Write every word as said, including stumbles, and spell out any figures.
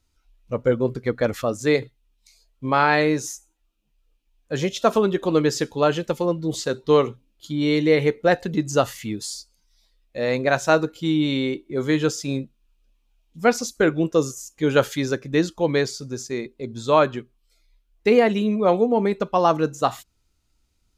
para a pergunta que eu quero fazer, mas a gente está falando de economia circular, a gente está falando de um setor que ele é repleto de desafios. É engraçado que eu vejo assim, diversas perguntas que eu já fiz aqui desde o começo desse episódio, tem ali em algum momento a palavra desafio.